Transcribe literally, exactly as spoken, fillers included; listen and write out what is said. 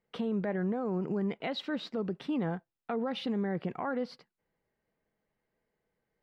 came better known when Esther Slobodkina, a Russian-American artist,